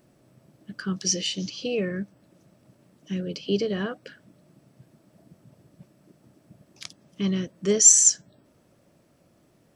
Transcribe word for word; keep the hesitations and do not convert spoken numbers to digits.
a composition here, I would heat it up, and at this